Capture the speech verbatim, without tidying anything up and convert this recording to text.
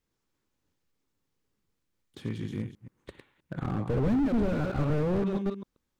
Sí, sí, sí. Ah, pero bueno, o sea, alrededor del mundo